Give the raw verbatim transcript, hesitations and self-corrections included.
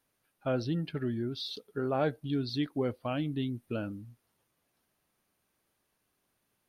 Has introduced live music wayfinding plan.